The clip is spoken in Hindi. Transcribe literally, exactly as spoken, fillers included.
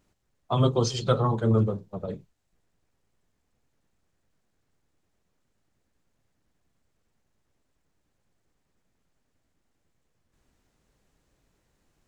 हाँ, मैं कोशिश कर रहा हूँ कि मैं बता भाई।